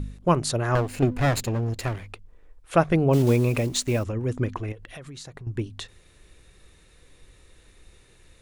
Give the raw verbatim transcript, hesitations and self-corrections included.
Once an owl flew past along the terrace, flapping one wing against the other rhythmically at every second beat.